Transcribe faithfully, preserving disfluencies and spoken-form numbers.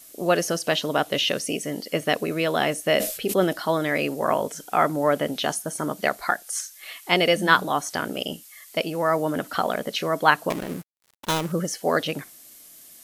what is so special about this show season is that we realize that people in the culinary world are more than just the sum of their parts. And it is not lost on me that you are a woman of color, that you are a Black woman um, who is forging